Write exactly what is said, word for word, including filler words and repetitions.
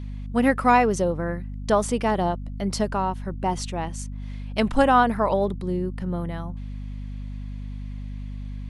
When her cry was over, Dulcie got up and took off her best dress and put on her old blue kimono.